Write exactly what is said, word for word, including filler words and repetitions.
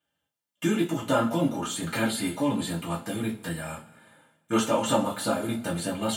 Tyylipuhtaan konkurssin kärsii kolmisen tuhatta yrittäjää, joista osa maksaa yrittämisen laskun